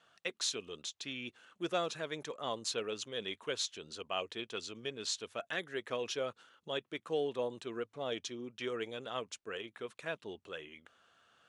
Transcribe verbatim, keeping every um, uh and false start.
excellent tea without having to answer as many questions about it as a Minister for Agriculture might be called on to reply to during an outbreak of cattle plague.